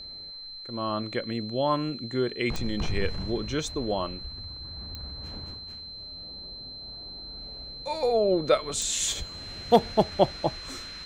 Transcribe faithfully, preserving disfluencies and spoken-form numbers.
Come on, get me one good eighteen inch hit. Just the one. Oh, that was...